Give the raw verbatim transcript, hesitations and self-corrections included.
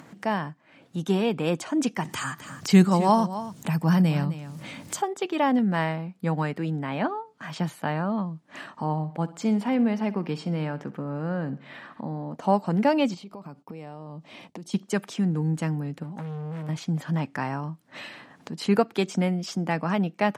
그러니까 이게 내 천직 같아. 즐거워. 즐거워. 라고 하네요. 하네요. 천직이라는 말 영어에도 있나요? 하셨어요. 어, 멋진 삶을 살고 계시네요, 두 분. 어, 더 건강해지실 것 같고요. 또 직접 키운 농작물도 얼마나 신선할까요? 또 즐겁게 지내신다고 하니까